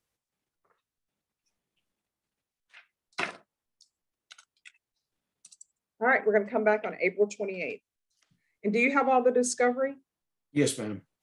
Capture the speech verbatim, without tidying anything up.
All right, we're going to come back on April twenty-eighth. And do you have all the discovery? Yes, ma'am.